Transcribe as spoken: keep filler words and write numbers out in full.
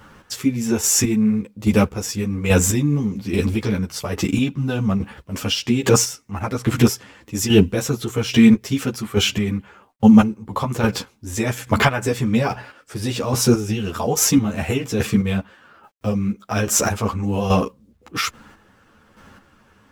viele dieser Szenen, die da passieren, mehr Sinn. Sie entwickeln eine zweite Ebene. Man, man versteht das, man hat das Gefühl, dass die Serie besser zu verstehen, tiefer zu verstehen. Und man bekommt halt sehr, man kann halt sehr viel mehr für sich aus der Serie rausziehen. Man erhält sehr viel mehr, ähm, als einfach nur